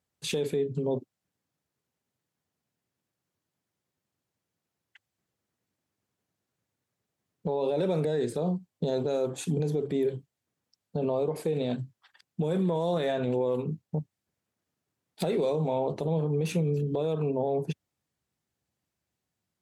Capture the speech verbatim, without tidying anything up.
شايف ايه الموضوع؟ هو غالبا جاي صح؟ يعني ده بش- بنسبة كبيرة. لأنه هيروح فين يعني؟ مهم اه يعني هو. أيوه، ما هو طالما مشي من بايرن هو مفيش.